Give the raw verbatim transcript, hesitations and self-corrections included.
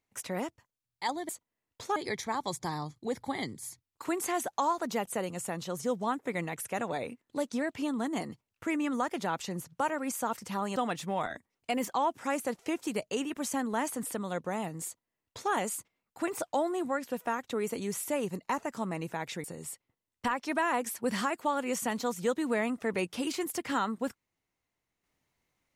Next trip? Elevate your travel style with Quince. Quince has all the jet-setting essentials you'll want for your next getaway, like European linen, premium luggage options, buttery soft Italian, so much more. And is all priced at fifty to eighty percent less than similar brands. Plus, Quince only works with factories that use safe and ethical manufacturing. Pack your bags with high-quality essentials you'll be wearing for vacations to come with